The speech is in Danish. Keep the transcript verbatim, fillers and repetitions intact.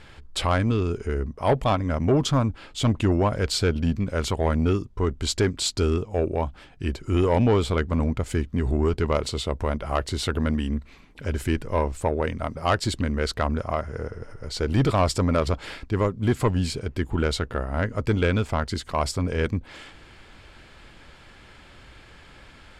timede øh, afbrændinger af motoren, som gjorde, at satellitten altså røg ned på et bestemt sted over et øde område, så der ikke var nogen, der fik den i hovedet. Det var altså så på Antarktis, så kan man mene, at det er fedt at forurene Antarktis med en masse gamle øh, satellitrester, men altså, det var lidt for at vise, at det kunne lade sig gøre, ikke? Og den landede faktisk resterne af den